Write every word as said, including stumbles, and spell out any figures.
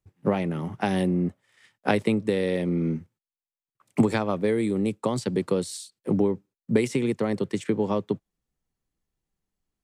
right now. And I think the um, we have a very unique concept because we're basically trying to teach people how to